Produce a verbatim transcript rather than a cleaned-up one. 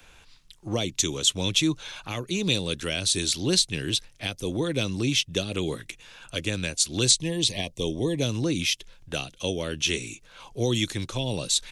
Write to us, won't you? Our email address is listeners at the word unleashed dot org. Again, that's listeners at the word unleashed dot org. Or you can call us